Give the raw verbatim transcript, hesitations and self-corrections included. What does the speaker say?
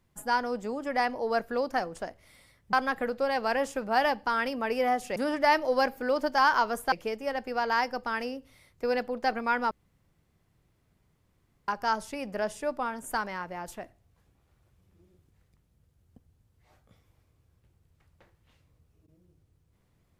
બનાસનો જૂજ dam overflow થયો છે. વિસ્તારના ખેડૂતોને વર્ષભર પાણી મળી રહેશે. જૂજ ડેમ ઓવરફ્લો થતા આ વિસ્તાર ખેતી અને પીવાલાયક પાણી તેઓને પૂરતા પ્રમાણમાં આકાશી દ્રશ્યો પણ સામે આવ્યા છે.